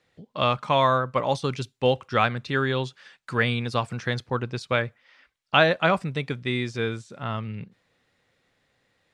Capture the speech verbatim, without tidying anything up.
uh, car, but also just bulk dry materials. Grain is often transported this way. I, I often think of these as um,